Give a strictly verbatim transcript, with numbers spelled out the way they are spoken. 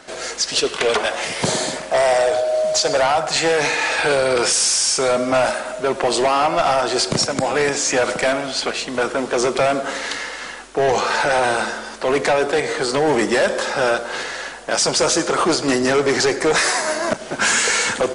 spíš odpoledne. Jsem rád, že jsem byl pozván a že jsme se mohli s Jarkem, s vaším bratrem kazatelem, po tolika letech znovu vidět. Já jsem se asi trochu změnil, bych řekl, od